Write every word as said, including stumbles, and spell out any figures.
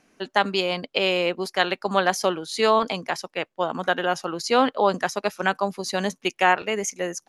también eh, buscarle como la solución en caso que podamos darle la solución o en caso que fue una confusión explicarle, decirle